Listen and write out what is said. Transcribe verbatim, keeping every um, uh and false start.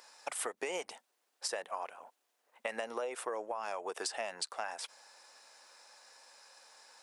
"God forbid," said Otto, and then lay for a while with his hands clasped.